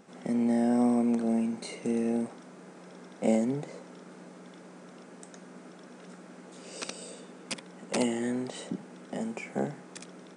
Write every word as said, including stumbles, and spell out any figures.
And now I'm going to end. And enter.